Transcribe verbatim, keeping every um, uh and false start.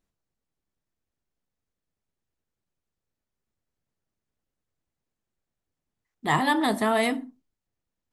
Đã lắm là sao em?